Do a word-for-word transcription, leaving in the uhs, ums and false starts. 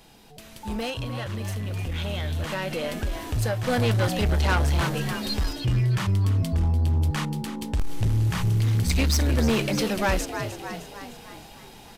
You may end up mixing it with your hands like I did, so have plenty of those paper towels handy. Scoop some of the meat into the rice.